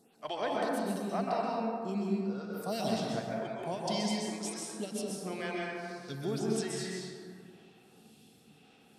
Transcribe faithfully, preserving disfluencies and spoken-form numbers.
Aber heute geht es unter anderem um äh, Feierlichkeiten, um Partys, um Platzöffnungen, wo sie sich